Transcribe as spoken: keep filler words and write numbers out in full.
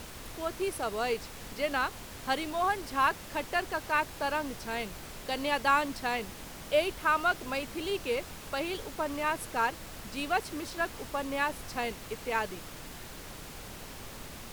पोथी सभ अछि, जेना हरिमोहन झाक खट्टर कक्काक तरंग छनि, कन्यादान छनि, एहि ठामक मैथिली के पहिल उपन्यासकार जीवछ मिश्रक उपन्यास छनि, इत्यादि।